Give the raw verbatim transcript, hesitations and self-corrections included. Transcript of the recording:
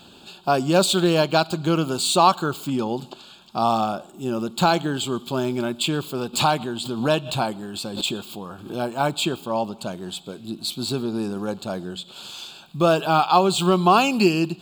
Uh, yesterday, I got to go to the soccer field. Uh, you know, the Tigers were playing, and I cheer for the Tigers, the Red Tigers I cheer for. I, I cheer for all the Tigers, but specifically the Red Tigers. But uh, I was reminded